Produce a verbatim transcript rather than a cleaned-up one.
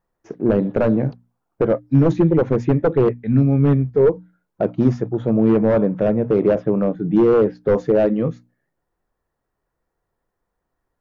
la entraña, pero no siempre lo fue. Siento que en un momento aquí se puso muy de moda la entraña, te diría hace unos diez doce años,